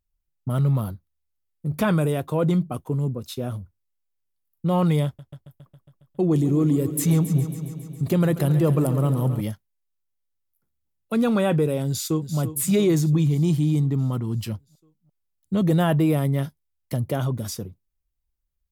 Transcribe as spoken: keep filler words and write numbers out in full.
ma anụmanụ. Nke a mere ya ka ọ dị mpako n'ụbọchị ahụ. N'ọnụ ya, o weliri olu ya tie mkpu nke mere ka ndị ọbụla mara na ọ bụ ya. Onye nwe ya bịara ya nso ma tie ya ezigbo ihe n'ihi iyi ndị mmadụ ụjọ. N'oge na-adịghị anya ka nke ahụ gasịrị,